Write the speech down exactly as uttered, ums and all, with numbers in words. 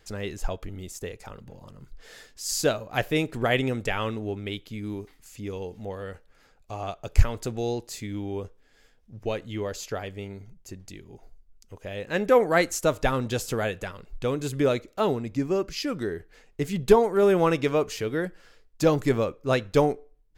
tonight is helping me stay accountable on them. So I think writing them down will make you feel more uh, accountable to what you are striving to do. Okay. And don't write stuff down just to write it down. Don't just be like, I want to give up sugar. If you don't really want to give up sugar, don't give up. Like, don't